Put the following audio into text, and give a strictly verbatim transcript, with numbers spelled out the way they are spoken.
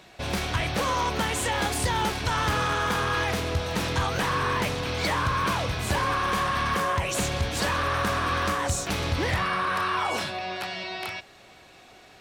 I pulled myself so far, I'll make you face this now.